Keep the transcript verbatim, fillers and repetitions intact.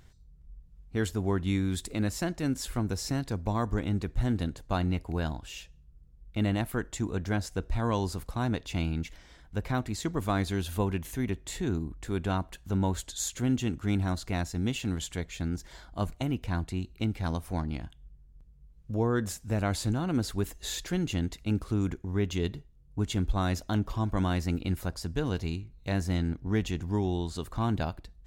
Here's the word used in a sentence from the Santa Barbara Independent by Nick Welsh. In an effort to address the perils of climate change, the county supervisors voted three to two to adopt the most stringent greenhouse gas emission restrictions of any county in California. Words that are synonymous with stringent include rigid, which implies uncompromising inflexibility, as in rigid rules of conduct,